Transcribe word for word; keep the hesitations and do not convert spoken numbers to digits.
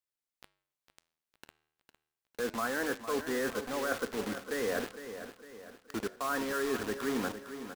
As my earnest hope is that no effort will be spared to define areas of agreement